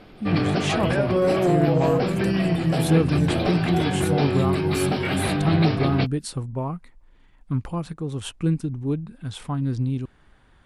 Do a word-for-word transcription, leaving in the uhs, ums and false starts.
Use the shuffle exterior marker. Observe the pinkish foreground, tiny brown bits of bark, and particles of splintered wood as fine as needles.